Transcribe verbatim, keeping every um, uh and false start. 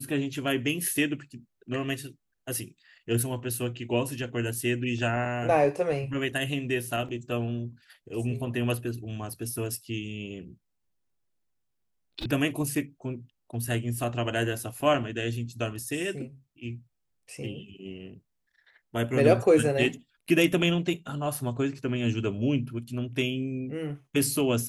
que a gente vai bem cedo, porque normalmente, assim, eu sou uma pessoa que gosta de acordar cedo e já Ah, eu também. aproveitar e render, sabe? Então, eu Sim. encontrei umas, pe- umas pessoas que, que também conse- con- conseguem só trabalhar dessa forma, e daí a gente dorme cedo Sim. e, Sim. e vai para a Melhor coisa, universidade cedo. né? Que daí também não tem. Ah, nossa, uma coisa que também ajuda muito é que não tem Hum. pessoas,